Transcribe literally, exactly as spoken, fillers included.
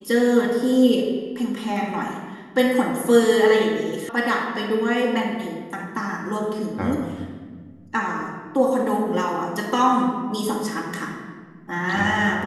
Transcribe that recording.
เจอร์ที่แพงๆหน่อยเป็นขนเฟอร์อะไรอย่างนี้ประดับไปด้วยแบรนด์เนมต่างๆรวมถึงครับอ่าตัวคอนโดของเราอ่ะจะต้องมีสองชั้นค่ะอ่า